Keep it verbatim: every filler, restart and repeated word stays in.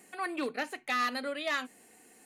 วันหยุดราชการนะดูหรือยัง